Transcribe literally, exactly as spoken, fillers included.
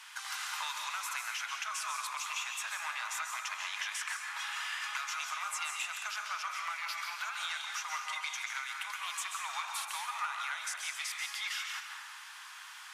O dwunastej naszego czasu rozpocznie się ceremonia zakończenia igrzysk. Dalsze informacje. Siatkarze plażowi Mariusz Prudel i Jakub Przełapkiewicz wygrali turniej cyklu World Tour na irańskiej wyspie Kisz.